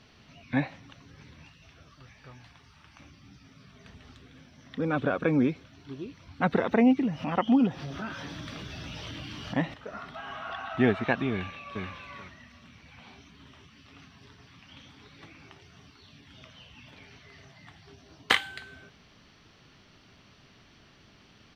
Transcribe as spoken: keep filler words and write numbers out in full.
Eh? Wih nabrak pring wih? Nabrak pring iki lho, ngarepmu lho. Eh? Yo sikat yo.